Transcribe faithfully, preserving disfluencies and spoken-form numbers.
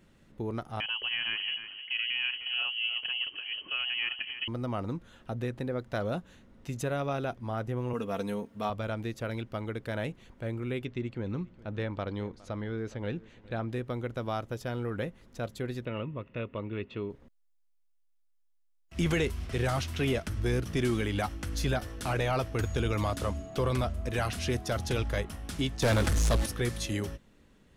പൂർണ്ണ സംബന്ധമാണെന്നും അദ്ദേഹത്തിന്റെ വക്താവ് തിജറാവാല മാധ്യമങ്ങളോട് പറഞ്ഞു. ബാബ രാംദേവ് ചടങ്ങിൽ പങ്കെടുക്കാനായി ബാംഗ്ലൂരിലേക്ക് തിരിക്കുമെന്നും അദ്ദേഹം പറഞ്ഞു. സമീപ ദിവസങ്ങളിൽ രാംദേവ് പങ്കെടുത്ത വാർത്താ ചാനലിലൂടെ ചർച്ചയുടെ ചിത്രങ്ങളും വക്താവ് പങ്കുവച്ചു. ഇവിടെ രാഷ്ട്രീയ വേർതിരിവുകളില്ല, ചില അടയാളപ്പെടുത്തലുകൾ മാത്രം. തുറന്ന രാഷ്ട്രീയ ചർച്ചകൾക്കായി ഈ ചാനൽ സബ്സ്ക്രൈബ് ചെയ്യൂ.